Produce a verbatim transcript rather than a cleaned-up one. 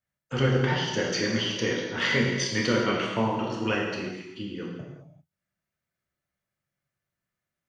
Yr oedd y pellter tua milltir, a chynt nid oedd ar ffordd wledig gul.